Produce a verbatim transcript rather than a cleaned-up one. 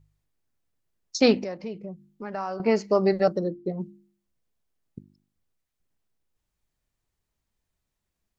ठीक है ठीक है, मैं डाल के इसको भी रख देती हूँ।